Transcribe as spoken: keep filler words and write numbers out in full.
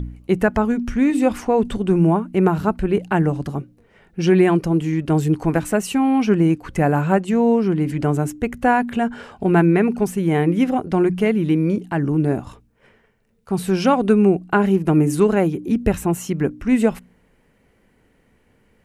est apparu plusieurs fois autour de moi et m'a rappelé à l'ordre. Je l'ai entendu dans une conversation, je l'ai écouté à la radio, je l'ai vu dans un spectacle, on m'a même conseillé un livre dans lequel il est mis à l'honneur. Quand ce genre de mots arrive dans mes oreilles hypersensibles plusieurs fois,